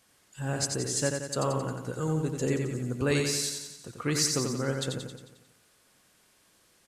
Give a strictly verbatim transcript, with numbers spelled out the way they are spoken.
As they sat down at the only table in the place, the crystal merchant